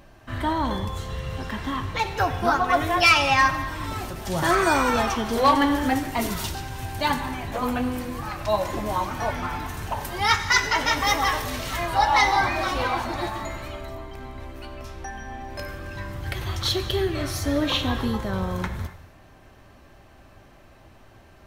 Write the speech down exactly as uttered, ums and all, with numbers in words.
ก็ปกติไม่ตกหัวมันใหญ่แล้วต้องลองเลยเธอดูว่ามันมันอันจ้าตรงมันออกหัวมันออกมาก็แต่ลงมา Chicken is so chubby though.